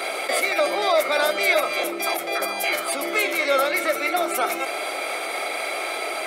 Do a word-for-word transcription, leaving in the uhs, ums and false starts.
Vecino Hugo Jaramillo, su Piti de Odalise Espinosa.